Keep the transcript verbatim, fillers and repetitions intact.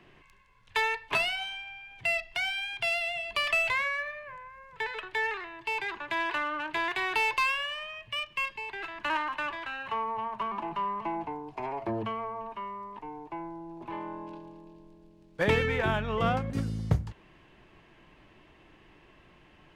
Baby, I love you.